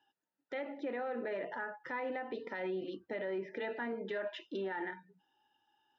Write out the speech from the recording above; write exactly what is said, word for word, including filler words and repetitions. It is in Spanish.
Ted quiere volver a Kyla Piccadilly, pero discrepan George y Anna.